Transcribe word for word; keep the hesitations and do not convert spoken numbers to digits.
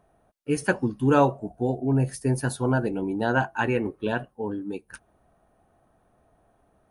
Esta cultura ocupó una extensa zona denominada Área Nuclear Olmeca.